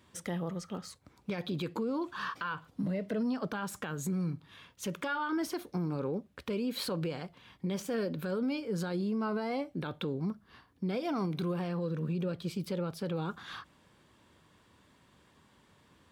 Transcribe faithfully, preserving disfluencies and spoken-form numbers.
Českého rozhlasu. Já ti děkuju a moje první otázka zní. Setkáváme se v únoru, který v sobě nese velmi zajímavé datum, nejenom druhého druhého dva tisíce dvacet dva,